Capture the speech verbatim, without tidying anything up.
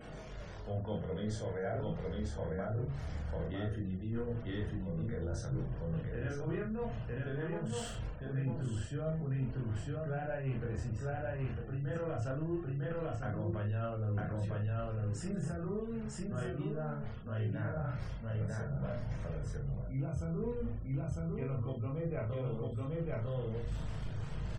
Un compromiso real, compromiso real, y definitivo, y definitivo en la salud. En el gobierno tenemos una instrucción, una instrucción clara y precisa. Clara y primero la salud, primero la salud, acompañado de la acompañado de la sin salud, sin no hay vida, no hay nada, no hay nada. Y la salud, y la salud que nos compromete a todos, compromete a todos.